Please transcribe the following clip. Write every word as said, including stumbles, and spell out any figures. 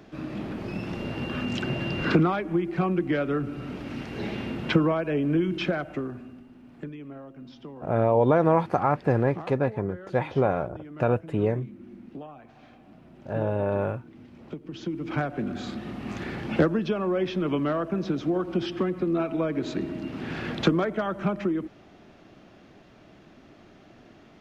Tonight we come together to write a new chapter in the American story. آه والله أنا رحت قعدت هناك كده، كانت رحلة ثلاث أيام. آه The pursuit of happiness. Every generation of Americans has worked to strengthen that legacy, to make our country a